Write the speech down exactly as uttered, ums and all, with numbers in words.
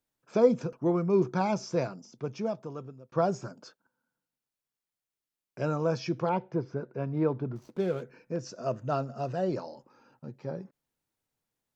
Faith, where we move past sins, but you have to live in the present. And unless you practice it and yield to the Spirit, it's of none avail. Okay?